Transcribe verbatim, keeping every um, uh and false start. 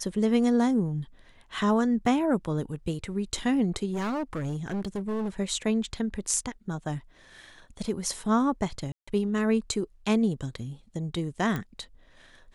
of living alone. How unbearable it would be to return to Yalbury under the rule of her strange-tempered stepmother. That it was far better to be married to anybody than do that.